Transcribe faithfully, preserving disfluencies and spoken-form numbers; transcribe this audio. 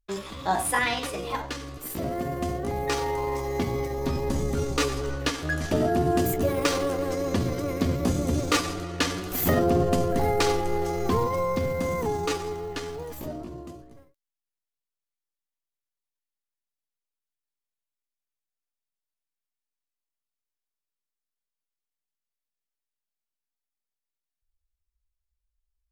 uh, science and health.